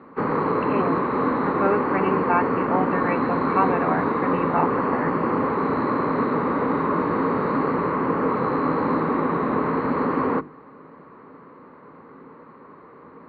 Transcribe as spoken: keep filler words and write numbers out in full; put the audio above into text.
King proposed bringing back the older race of Commodore for these officers.